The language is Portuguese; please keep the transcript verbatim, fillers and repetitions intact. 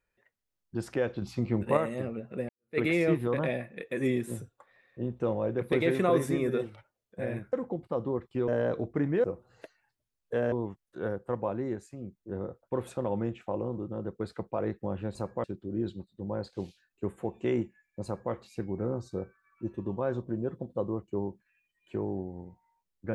Disquete de cinco e um quarto? Lembro, lembro. Peguei, flexível, eu, né? É, é isso. Então, aí depois peguei o finalzinho. Do, é. É, era o computador que eu... É, o primeiro... É, eu é, trabalhei, assim, é, profissionalmente falando, né, depois que eu parei com a agência parte de turismo e tudo mais, que eu, que eu foquei nessa parte de segurança e tudo mais, o primeiro computador que eu, que eu